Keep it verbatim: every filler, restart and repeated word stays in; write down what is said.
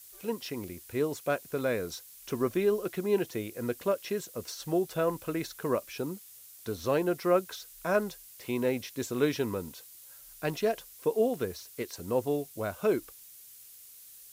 flinchingly peels back the layers to reveal a community in the clutches of small-town police corruption, designer drugs, and teenage disillusionment. And yet, for all this, it's a novel where hope